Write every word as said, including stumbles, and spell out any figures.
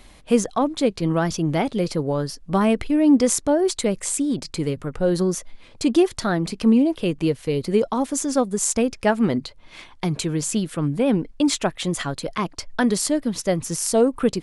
His object in writing that letter was, by appearing disposed to accede to their proposals, to give time to communicate the affair to the officers of the state government and to receive from them instructions how to act under circumstances so critical